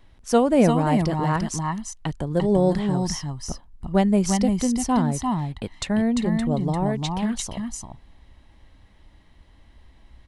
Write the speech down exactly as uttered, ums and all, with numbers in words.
So they so arrived, they arrived at, last at last at the little, at the old, little house. old house. But when they, when stepped, they stepped inside, inside, it turned, it turned into, a, into large a large castle. castle.